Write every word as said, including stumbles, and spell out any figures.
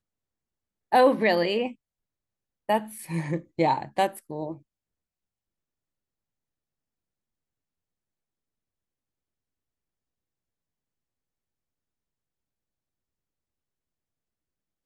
Oh, really? That's yeah, that's cool.